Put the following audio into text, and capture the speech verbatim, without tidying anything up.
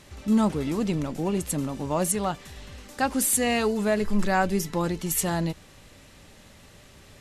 Mnogo ljudi, mnogo ulica, mnogo vozila. Kako se u velikom gradu izboriti sa ne...